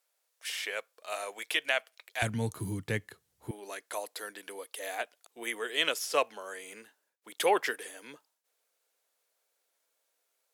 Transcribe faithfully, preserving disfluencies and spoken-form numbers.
ship. Uh, we kidnapped Admiral Kahutek, who, like, got turned into a cat. We were in a submarine. We tortured him.